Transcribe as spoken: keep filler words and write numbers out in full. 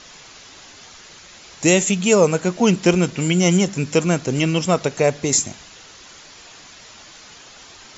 Ты офигела? На какой интернет? У меня нет интернета. Мне нужна такая песня.